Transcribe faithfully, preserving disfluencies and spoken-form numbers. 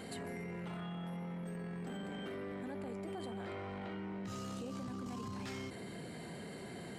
でしょ。あなた言ってたじゃない。消えてなくなりたい。